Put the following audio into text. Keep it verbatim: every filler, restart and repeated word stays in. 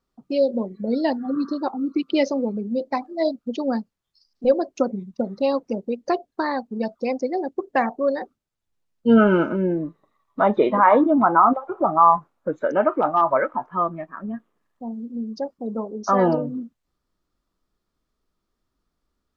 kia đổi mấy lần ông như thế nọ như thế kia xong rồi mình mới đánh lên. Nói chung là nếu mà chuẩn chuẩn theo kiểu cái cách pha của Nhật thì em thấy rất là phức tạp luôn á. Ừ, ừm. Mà anh chị thấy nhưng mà nó nó rất là ngon, thực sự nó rất là ngon và rất là thơm nha Thảo nhá. Và mình chắc phải đổi Ừ. sang